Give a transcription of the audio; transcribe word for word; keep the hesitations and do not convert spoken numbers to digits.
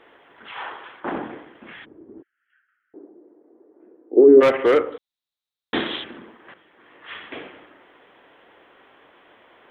All your effort